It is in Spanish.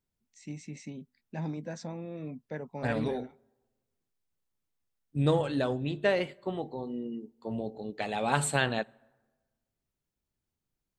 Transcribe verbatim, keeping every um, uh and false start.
Sí, sí, sí. Las humitas son, pero con Ah, harina, ¿no? mo- no, la humita es como con, como con calabaza, na-